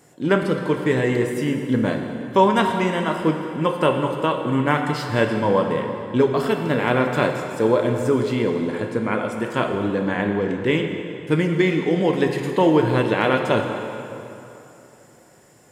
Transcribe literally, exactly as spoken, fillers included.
لم تذكر فيها ياسين المال. فهنا خلينا نأخذ نقطة بنقطة ونناقش هذه المواضيع. لو أخذنا العلاقات سواء الزوجية ولا حتى مع الأصدقاء ولا مع الوالدين، فمن بين الأمور التي تطور هذه العلاقات